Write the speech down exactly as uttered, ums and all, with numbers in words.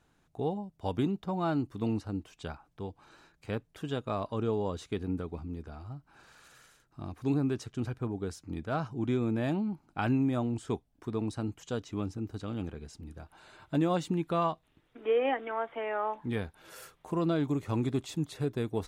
법인 통한 부동산 투자, 또 갭 투자가 어려워지게 된다고 합니다. 아, 부동산 대책 좀 살펴보겠습니다. 우리은행 안명숙 부동산 투자 지원센터장을 연결하겠습니다. 안녕하십니까? 네, 안녕하세요. 예, 코로나십구로 경기도 침체되고